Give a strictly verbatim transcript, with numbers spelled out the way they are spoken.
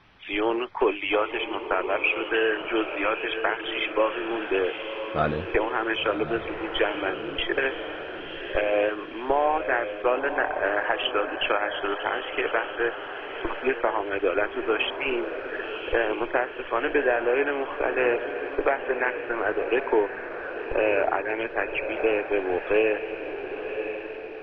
زیون کلیاتش مصوب شده، جزئیاتش بخشیش باقی مونده بله. که اون هم انشالله به زودی جمع‌بندی میشه. ما در سال هشتاد و چهار هشتاد و پنج که بحث توسعه سهام عدالت رو داشتیم، متاسفانه به دلایل مختلف بحث نقص مدارک و عدم تکمیل به موقع